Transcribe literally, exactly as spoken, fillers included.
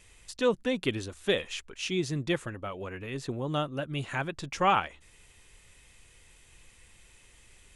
Still think it is a fish, but she is indifferent about what it is and will not let me have it to try.